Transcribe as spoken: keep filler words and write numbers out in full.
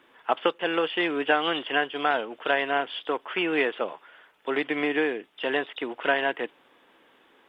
앞서 펠로시 의장은 지난 주말 우크라이나 수도 키이우에서 볼로디미르 젤렌스키 우크라이나 대